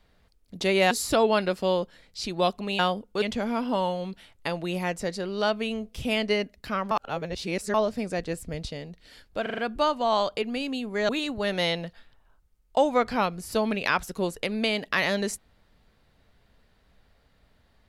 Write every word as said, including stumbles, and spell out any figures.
J L was so wonderful. She welcomed me out into her home, and we had such a loving, candid conversation. She answered all the things I just mentioned. But above all, it made me realize we women overcome so many obstacles, and men, I understand.